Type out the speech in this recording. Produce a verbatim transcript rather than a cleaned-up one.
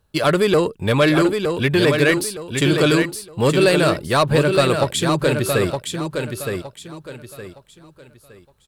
ఈ అడవిలో నెమళ్ళు, లిటిల్ ఎగ్రెట్స్, చిలుకలు మొదలైన యాభై రకాల పక్షులు కనిపిస్తాయి.